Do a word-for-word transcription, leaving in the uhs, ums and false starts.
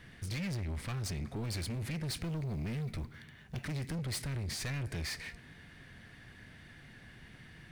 Dizem ou fazem coisas movidas pelo momento, acreditando estarem certas,